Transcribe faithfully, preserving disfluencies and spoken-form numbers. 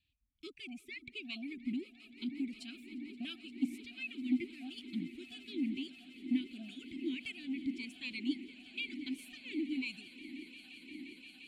ఒక రిసార్ట్కి వెళ్ళినప్పుడు అక్కడ చెఫ్ నాకు ఇష్టమైన వంటకాన్ని అద్భుతంగా ఉండి నాకు నోటి మాట రానట్టు చేస్తారని నేను అస్సలు అనుకోలేదు.